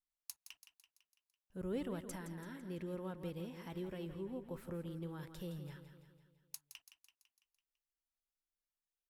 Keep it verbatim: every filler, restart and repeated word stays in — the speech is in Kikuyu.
Rũĩ rwa Tana nĩruo rwa mbere harĩ ũraihu gũkũ bũrũri-inĩ wa Kenya.